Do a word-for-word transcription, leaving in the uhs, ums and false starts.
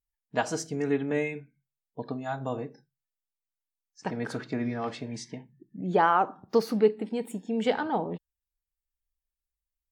Dá se s těmi lidmi potom nějak bavit? S těmi, tak, co chtěli být na vašem místě? Já to subjektivně cítím, že ano.